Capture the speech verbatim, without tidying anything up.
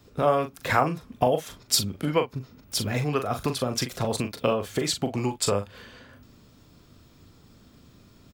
äh, kann auf z- über zweihundertachtundzwanzigtausend äh, Facebook-Nutzer